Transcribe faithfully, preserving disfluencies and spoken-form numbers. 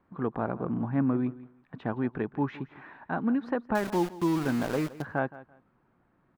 خو لپاره به مهمه وي چې هغوی پرې پوه شي. منیب صاحب پیل به وکړو له نړۍ څخه